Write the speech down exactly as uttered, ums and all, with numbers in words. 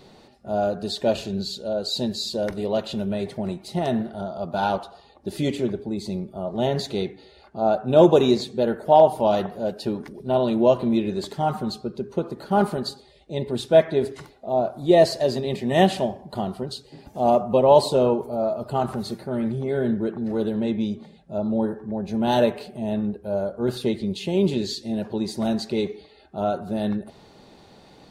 uh, discussions uh, since uh, the election of May twenty ten uh, about the future of the policing uh, landscape. Uh, nobody is better qualified uh, to not only welcome you to this conference, but to put the conference in perspective, uh, yes, as an international conference, uh, but also uh, a conference occurring here in Britain where there may be uh, more, more dramatic and uh, earth-shaking changes in a police landscape uh, than